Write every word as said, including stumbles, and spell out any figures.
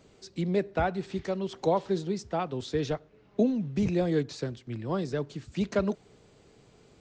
e metade fica nos cofres do Estado, ou seja, um bilhão e oitocentos milhões é o que fica no